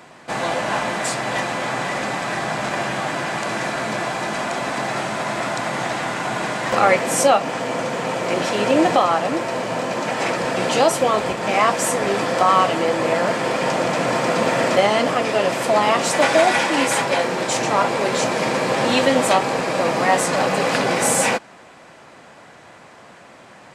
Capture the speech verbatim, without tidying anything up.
Alright, so I'm heating the bottom. You just want the absolute bottom in there. Then I'm going to flash the whole piece again, which, which evens up the rest of the piece.